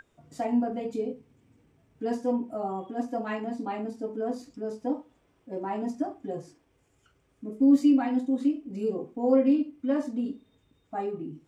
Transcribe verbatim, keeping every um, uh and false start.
Sign बदलायचे, प्लसचं प्लसचं minus, मायनसचं plus, प्लसचं मायनसचं plus. Mug to C minus two C zero, four D plus D five D.